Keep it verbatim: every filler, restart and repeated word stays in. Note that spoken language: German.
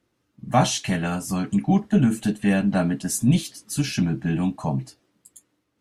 Waschkeller sollten gut belüftet werden, damit es nicht zu Schimmelbildung kommt.